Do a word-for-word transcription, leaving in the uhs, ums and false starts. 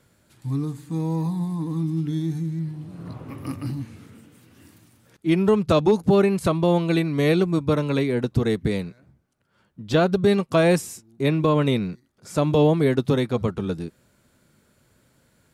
இன்றும் தபூக் போரின் சம்பவங்களின் மேலும் விபரங்களை எடுத்துரைப்பேன். ஜத் பின் கைஸ் என்பவனின் சம்பவம் எடுத்துரைக்கப்பட்டுள்ளது.